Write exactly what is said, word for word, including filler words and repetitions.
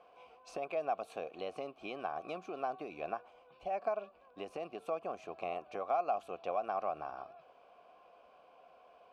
생계 나버서 레센티 나 님수 난도 요나 태가르 레센티 소용 쇼켄 저가 라서 저와 나로나